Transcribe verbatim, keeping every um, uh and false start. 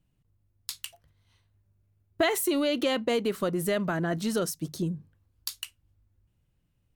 Person wey get birthday for December na Jesus pikin.